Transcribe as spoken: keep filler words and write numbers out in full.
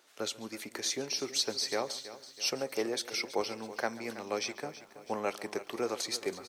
Les modificacions substancials són aquelles que suposen un canvi en la lògica o en l'arquitectura del sistema.